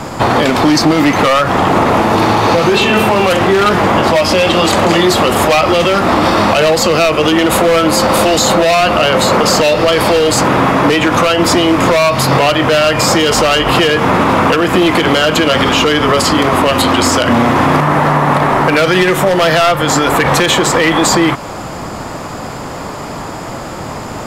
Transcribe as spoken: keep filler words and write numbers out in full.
in a police movie car. Now this uniform right here is Los Angeles Police with flat leather. I also have other uniforms, full SWAT. I have assault rifles, major crime scene props, body bags, C S I kit, everything you could imagine. I can show you the rest of the uniforms in just a sec. Another uniform I have is a fictitious agency